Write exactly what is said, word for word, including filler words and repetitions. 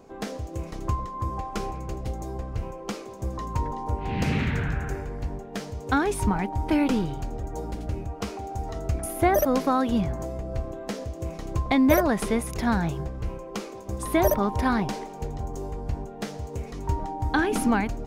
iSmart thirty. Sample volume. Analysis time. Sample type. iSmart